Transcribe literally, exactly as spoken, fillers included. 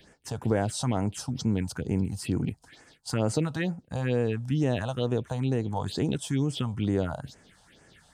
til at kunne være så mange tusind mennesker inde i Tivoli. Så sådan er det. Vi er allerede ved at planlægge vores enogtyve, som bliver